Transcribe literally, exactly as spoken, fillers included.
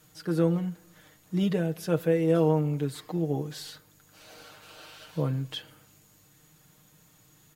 gesungen, Lieder zur Verehrung des Gurus. Und